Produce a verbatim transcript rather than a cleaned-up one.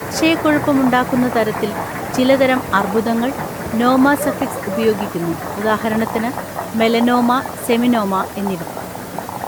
ആശയക്കുഴപ്പമുണ്ടാക്കുന്ന തരത്തിൽ ചിലതരം അർബുദങ്ങൾ നോമ സഫിക്സ് ഉപയോഗിക്കുന്നു, ഉദാഹരണത്തിന് മെലനോമ, സെമിനോമ എന്നിവ.